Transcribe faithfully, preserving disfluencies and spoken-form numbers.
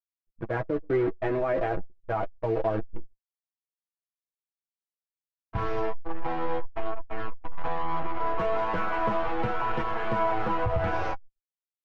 tobacco free N Y S dot org.